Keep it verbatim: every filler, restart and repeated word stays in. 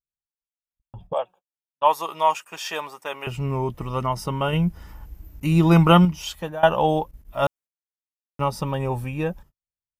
Nós, nós crescemos até mesmo no outro da nossa mãe e lembramos-nos, se calhar, ou a nossa mãe ouvia,